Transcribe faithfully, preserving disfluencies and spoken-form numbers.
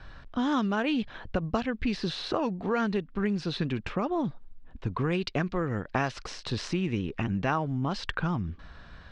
Ah, Marie, the butter piece is so grand it brings us into trouble. The great emperor asks to see thee, and thou must come.